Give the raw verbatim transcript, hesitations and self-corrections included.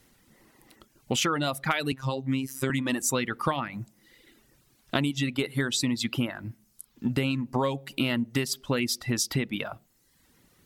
Well, sure enough, Kylie called me thirty minutes later crying. I need you to get here as soon as you can. Dane broke and displaced his tibia.